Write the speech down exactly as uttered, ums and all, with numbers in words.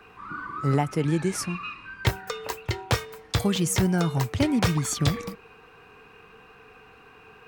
L'atelier des sons. Projet sonore en pleine ébullition.